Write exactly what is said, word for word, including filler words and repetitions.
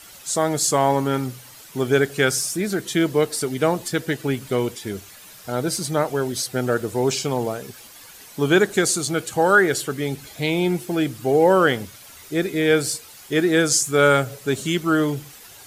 Song of Solomon, Leviticus. These are two books that we don't typically go to. Uh, this is not where we spend our devotional life. Leviticus is notorious for being painfully boring. It is, it is the, the Hebrew